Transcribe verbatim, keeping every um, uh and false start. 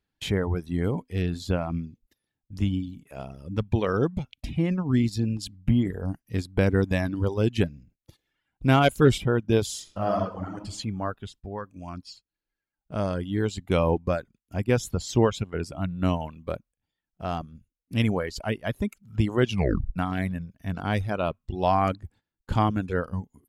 share with you is um, the uh, the blurb, ten reasons beer is better than religion. Now, I first heard this uh, when I went to see Marcus Borg once uh, years ago, but I guess the source of it is unknown. But um, anyways, I, I think the original nine, and, and I had a blog commenter